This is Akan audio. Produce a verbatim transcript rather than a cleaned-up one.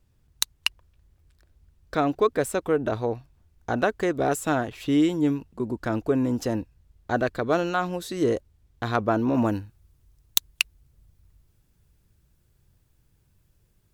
Kanko kɛse koro da hɔ. Adaka ebaasa a hwee nnim gugu kanko no nkyɛn. Adakaba no n'ahosuo yɛ ahaban mono.